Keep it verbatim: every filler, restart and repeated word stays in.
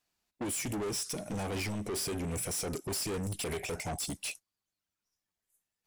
Au sud-ouest, la région possède une façade océanique avec l'Atlantique.